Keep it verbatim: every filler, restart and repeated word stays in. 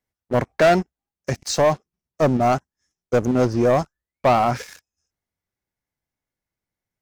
Morgan, eto, yma, ddefnyddio, bach.